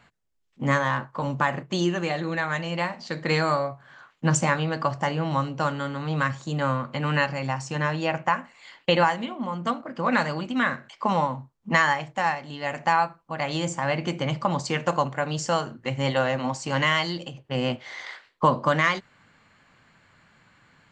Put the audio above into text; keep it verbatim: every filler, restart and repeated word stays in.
nada, compartir de alguna manera. Yo creo, no sé, a mí me costaría un montón, no, no me imagino en una relación abierta, pero admiro un montón porque, bueno, de última es como, nada, esta libertad por ahí de saber que tenés como cierto compromiso desde lo emocional, este, con, con alguien